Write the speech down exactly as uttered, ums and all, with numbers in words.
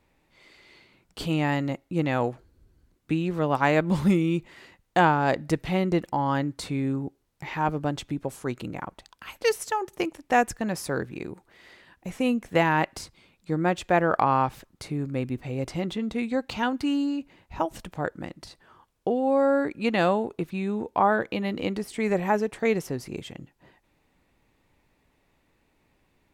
can, you know, be reliably uh, depended on to have a bunch of people freaking out. I just don't think that that's going to serve you. I think that you're much better off to maybe pay attention to your county health department. Or, you know, if you are in an industry that has a trade association,